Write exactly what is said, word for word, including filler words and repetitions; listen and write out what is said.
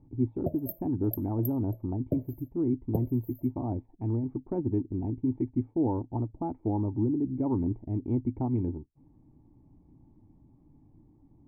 He served as a senator from Arizona from nineteen fifty-three to nineteen sixty-five and ran for president in nineteen sixty-four on a platform of limited government and anti-communism.